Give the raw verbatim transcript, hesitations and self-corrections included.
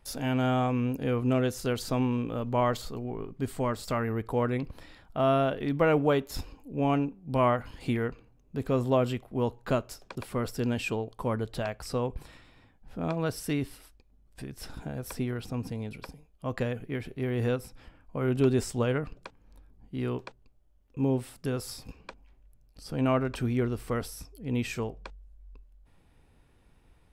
And um, you've noticed there's some uh, bars before starting recording. Uh, you better wait one bar here, because Logic will cut the first initial chord attack. So uh, let's see if it has here something interesting. Okay, here, here it is. Or you do this later. You move this. So in order to hear the first initial